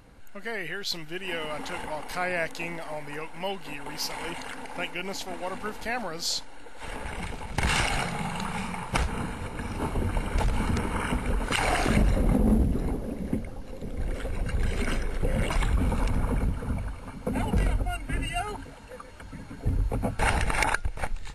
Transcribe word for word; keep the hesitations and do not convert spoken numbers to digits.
Okay, here's some video I took while kayaking on the Okmulgee recently. Thank goodness for waterproof cameras.